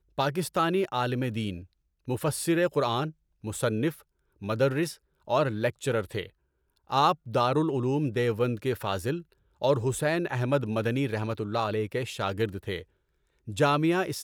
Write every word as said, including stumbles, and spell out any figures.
پاکستانی عالمِ دین، مفسرِ قرآن، مصنف، مدرس اور لیکچرر تھے۔ آپ دارالعلوم دیوبند کے فاضل اور حسین احمد مدنی رحمۃ اللہ علیہ کے شاگرد تھے۔ جامعہ